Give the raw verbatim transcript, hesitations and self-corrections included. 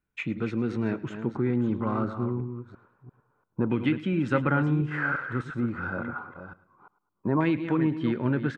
či bezmezné uspokojení bláznů, nebo dětí zabraných do svých her. Nemají ponětí o nebezpečí